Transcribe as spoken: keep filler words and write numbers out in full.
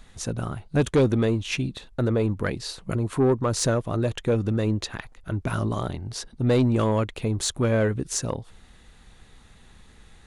said I. Let go the main sheet and the main brace. Running forward myself, I let go the main tack and bow lines. The main yard came square of itself.